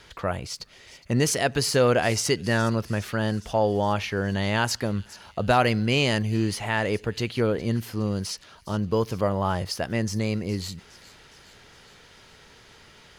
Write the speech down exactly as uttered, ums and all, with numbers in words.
Christ. In this episode, I sit down with my friend Paul Washer, and I ask him about a man who's had a particular influence on both of our lives. That man's name is